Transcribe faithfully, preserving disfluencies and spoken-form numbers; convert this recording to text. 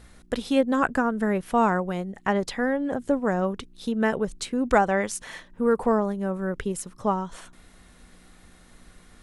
But he had not gone very far when, at a turn of the road, he met with two brothers who were quarreling over a piece of cloth.